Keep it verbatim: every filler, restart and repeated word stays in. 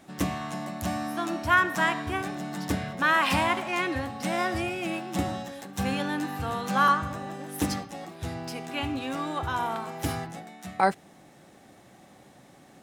Sometimes I get my head in a dilly, feeling so lost, ticking you off. Our